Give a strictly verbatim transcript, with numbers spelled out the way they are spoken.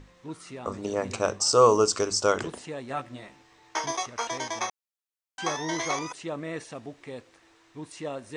of Nyan Cat. So let's get it started.